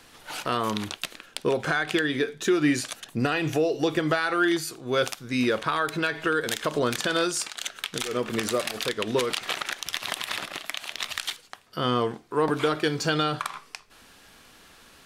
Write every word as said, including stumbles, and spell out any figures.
um, little pack here. You get two of these nine volt looking batteries with the uh, power connector and a couple antennas. I'm going to go and open these up and we'll take a look. Uh, rubber duck antenna.